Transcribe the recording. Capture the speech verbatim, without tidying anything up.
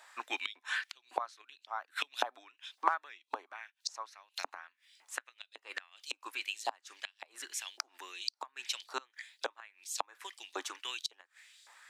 của mình thông qua số điện thoại không hai bốn ba bảy bảy ba sáu sáu tám tám. Dạ vâng ạ, bên cạnh đó thì quý vị thính giả chúng ta hãy giữ sóng cùng với Quang Minh Trọng Khương, đồng hành sáu mươi phút cùng với chúng tôi trên là